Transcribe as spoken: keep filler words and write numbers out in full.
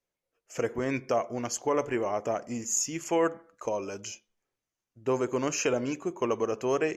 Frequenta una scuola privata, il Seaford College, dove conosce l'amico e collaboratore